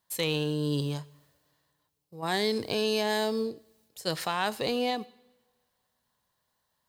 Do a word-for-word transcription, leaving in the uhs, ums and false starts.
say one a.m. to five a.m.